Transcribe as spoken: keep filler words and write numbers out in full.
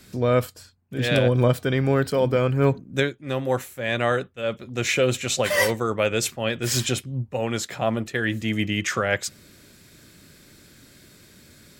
left. There's yeah. no one left anymore. It's all downhill. There's no more fan art. The, the show's just like over by this point. This is just bonus commentary D V D tracks.